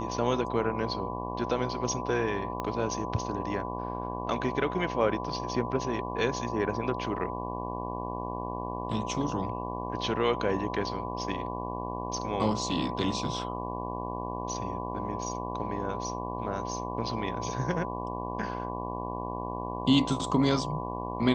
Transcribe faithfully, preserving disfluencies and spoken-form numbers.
Estamos de acuerdo en eso. Yo también soy bastante de cosas así de pastelería. Aunque creo que mi favorito sí- siempre se- es y seguirá siendo el churro. El churro. El churro de bocadillo y queso, sí. Es Oh, como, sí, delicioso. sí, de mis comidas más consumidas. ¿Y tus comidas